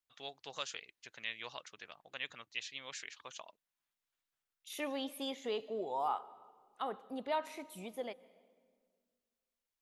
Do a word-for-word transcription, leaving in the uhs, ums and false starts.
多多喝水，这肯定有好处，对吧？我感觉可能也是因为我水喝少了。吃维 C 水果哦，你不要吃橘子类。